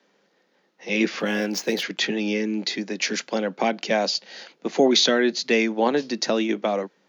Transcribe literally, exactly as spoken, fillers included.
Hey friends, thanks for tuning in to the Church Planter Podcast. Before we started today, wanted to tell you about a